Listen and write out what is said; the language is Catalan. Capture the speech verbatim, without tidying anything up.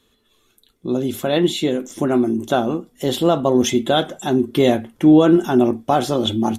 La diferència fonamental és la velocitat amb què actuen en el pas de les marxes.